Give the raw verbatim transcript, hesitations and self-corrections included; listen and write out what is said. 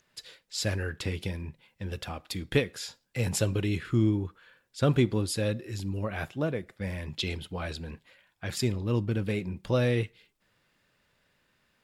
center taken in the top two picks, and somebody who some people have said is more athletic than James Wiseman. I've seen a little bit of Ayton play.